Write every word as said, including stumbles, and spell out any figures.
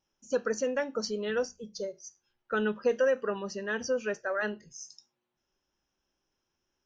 Se presentan cocineros y chefs, con objeto de promocionar sus restaurantes.